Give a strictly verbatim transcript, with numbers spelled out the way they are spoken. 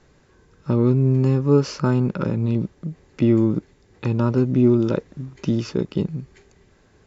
I will never sign any bill another bill like this again